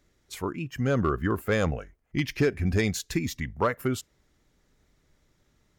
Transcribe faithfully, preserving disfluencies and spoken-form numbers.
It's for each member of your family. Each kit contains tasty breakfast,